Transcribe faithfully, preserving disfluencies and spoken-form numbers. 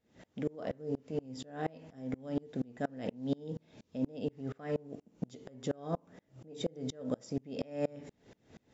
do whatever you think is right. I don't want you to become like me. And then if you find a job, make sure the job got C P F,